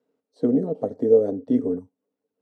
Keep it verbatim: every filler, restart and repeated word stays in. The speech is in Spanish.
Se unió al partido de Antígono.